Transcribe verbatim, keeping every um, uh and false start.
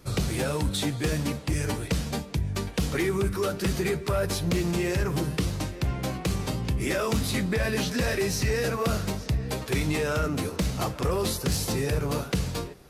Я у тебя не первый, привыкла ты трепать мне нервы. Я у тебя лишь для резерва, ты не ангел, а просто стерва.